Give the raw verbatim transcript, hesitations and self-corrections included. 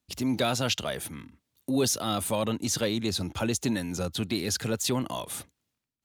Im Gazastreifen. U S A fordern Israelis und Palästinenser zur Deeskalation auf.